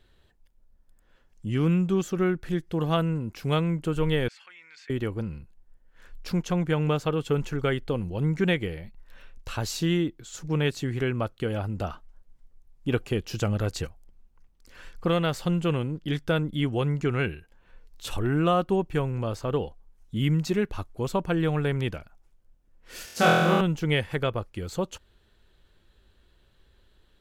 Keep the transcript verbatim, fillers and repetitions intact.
윤두수를 필두로 한 중앙조정의 서인 세력은 충청병마사로 전출가 있던 원균에게 다시 수군의 지휘를 맡겨야 한다, 이렇게 주장을 하죠. 그러나 선조는 일단 이 원균을 전라도 병마사로 임지를 바꿔서 발령을 냅니다. 자, 그러는 중에 해가 바뀌어서